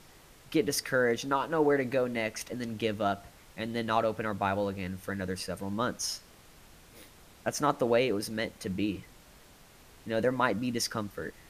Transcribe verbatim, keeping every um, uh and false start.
get discouraged, not know where to go next, and then give up, and then not open our Bible again for another several months. That's not the way it was meant to be. You know, there might be discomfort.